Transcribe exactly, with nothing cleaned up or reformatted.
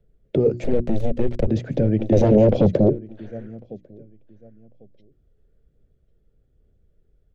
Toi, tu as des idées, tu as discuté avec des amis à propos.